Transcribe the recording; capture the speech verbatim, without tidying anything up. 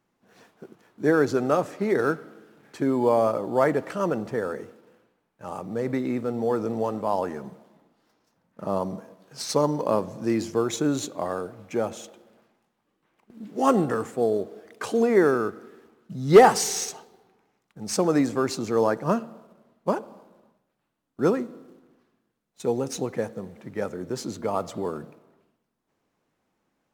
There is enough here to uh, write a commentary, uh, maybe even more than one volume. Um, some of these verses are just wonderful, clear, yes. And some of these verses are like, huh? What? Really? So let's look at them together. This is God's Word.